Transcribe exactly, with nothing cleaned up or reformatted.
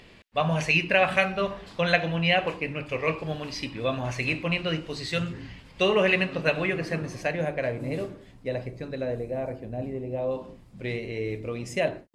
Vamos a seguir trabajando con la comunidad porque es nuestro rol como municipio. Vamos a seguir poniendo a disposición todos los elementos de apoyo que sean necesarios a Carabineros y a la gestión de la delegada regional y delegado pre, eh, provincial.